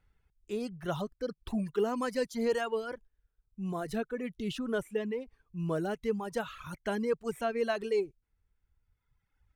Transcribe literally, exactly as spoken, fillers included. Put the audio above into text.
एक ग्राहक तर थुंकला माझ्या चेहऱ्यावर. माझ्याकडे टिश्यू नसल्याने मला ते माझ्या हाताने पुसावे लागले.